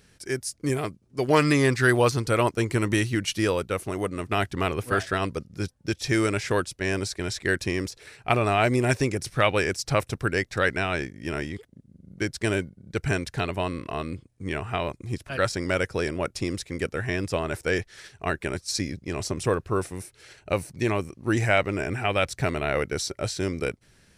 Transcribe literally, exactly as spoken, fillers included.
it's, you know, the one knee injury wasn't, I don't think, going to be a huge deal. It definitely wouldn't have knocked him out of the first right. round, but the the two in a short span is going to scare teams. I don't know. I mean, I think it's probably, it's tough to predict right now. You know, you it's going to depend kind of on, on, you know, how he's progressing medically and what teams can get their hands on if they aren't going to see, you know, some sort of proof of, of you know, rehab and, and how that's coming. I would just assume that